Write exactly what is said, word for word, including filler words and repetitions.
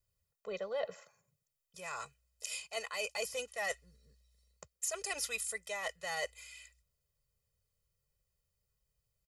way to live. Yeah. And I, I think that sometimes we forget that